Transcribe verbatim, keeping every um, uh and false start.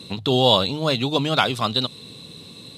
多，因为如果没有打预防针的